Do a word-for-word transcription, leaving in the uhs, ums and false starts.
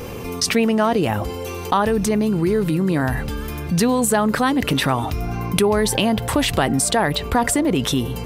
streaming audio, auto-dimming rear view mirror, dual zone climate control, doors and push-button start proximity key.